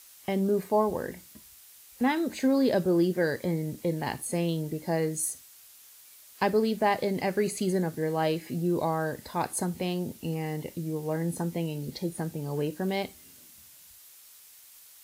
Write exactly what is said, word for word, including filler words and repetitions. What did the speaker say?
and move forward. And I'm truly a believer in, in that saying, because I believe that in every season of your life, you are taught something and you learn something and you take something away from it.